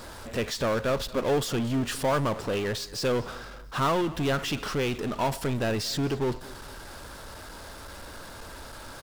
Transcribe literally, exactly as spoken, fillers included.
tech startups, but also huge pharma players. So how do you actually create an offering that is suitable